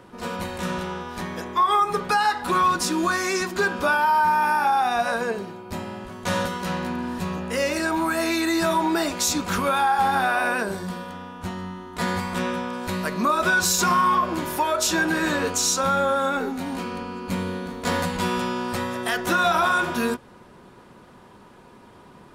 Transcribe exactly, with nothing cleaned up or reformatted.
And on the back roads you wave goodbye. A M radio makes you cry, like mother's song, fortunate son. At the hundred